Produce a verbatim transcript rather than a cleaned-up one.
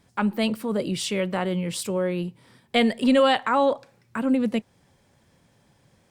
I'm thankful that you shared that in your story. And you know what? I'll, I don't even think